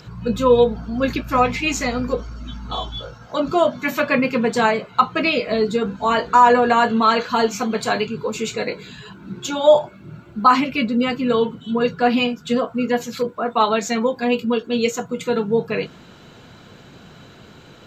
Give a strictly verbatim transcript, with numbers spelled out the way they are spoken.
जो मुल्की प्रायोरिटीज़ हैं उनको उनको प्रेफर करने के बजाय अपने जो आल औलाद माल खाल सब बचाने की कोशिश करें। जो बाहर के दुनिया के लोग मुल्क कहें, जो अपनी तरफ से सुपर पावर्स हैं, वो कहें कि मुल्क में ये सब कुछ करो, वो करें।